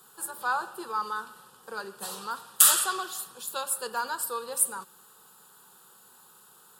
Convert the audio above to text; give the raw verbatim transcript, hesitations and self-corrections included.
Zahvaliti vama, roditeljima, ne samo što ste danas ovdje s nama.